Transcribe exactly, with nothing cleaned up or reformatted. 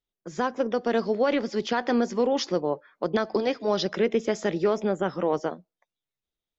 Заклик до переговорів звучатиме зворушливо, однак у них може критися серйозна загроза.